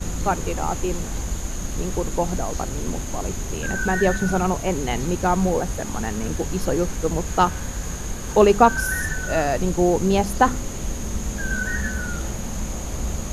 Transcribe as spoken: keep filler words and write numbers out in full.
kandidaatin niin kuin kohdalta niin mut valittiin. Et mä en tiedä, onko mä sanonut ennen, mikä on mulle semmonen niin kuin iso juttu, mutta oli kaksi äh, niin kuin miestä,